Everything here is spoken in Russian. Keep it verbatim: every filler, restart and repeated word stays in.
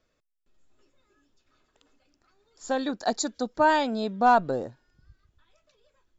салют а че тупая ней бабы